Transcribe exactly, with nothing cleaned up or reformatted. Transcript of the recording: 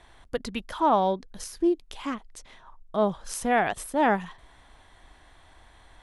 but to be called a sweet cat. Oh, Sarah, Sarah.